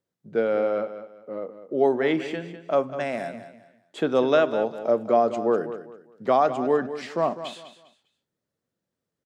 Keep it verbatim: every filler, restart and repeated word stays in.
the uh, oration of man to the level of God's Word. God's Word trumps